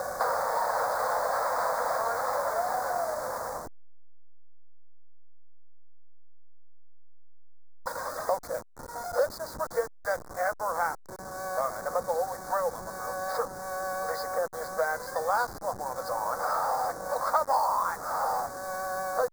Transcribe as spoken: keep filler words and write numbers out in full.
Okay, let's just forget that ever happened. Alright, about the Holy Grail one, though. Sure. Alicia Keys' band is the last one was on. Oh, come on!